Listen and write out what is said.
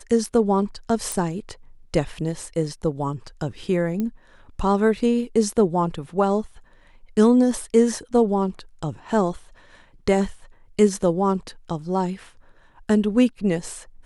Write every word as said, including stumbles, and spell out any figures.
is the want of sight, deafness is the want of hearing, poverty is the want of wealth, illness is the want of health, death is the want of life, and weakness,